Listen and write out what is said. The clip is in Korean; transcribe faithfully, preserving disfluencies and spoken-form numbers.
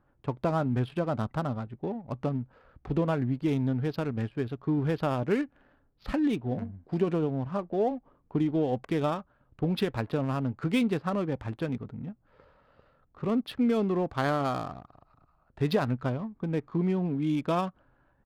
적당한 매수자가 나타나가지고 어떤 부도날 위기에 있는 회사를 매수해서 그 회사를 살리고 음. 구조조정을 하고 그리고 업계가 동시에 발전을 하는 그게 이제 산업의 발전이거든요. 그런 측면으로 봐야 되지 않을까요? 근데 금융위가